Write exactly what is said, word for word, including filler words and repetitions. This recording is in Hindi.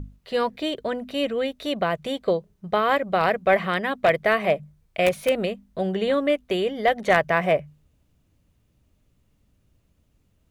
क्योंकि उनकी रुई की बाती को, बार बार बढ़ाना पड़ता है, ऐसे में, उंगलियों में तेल लग जाता है।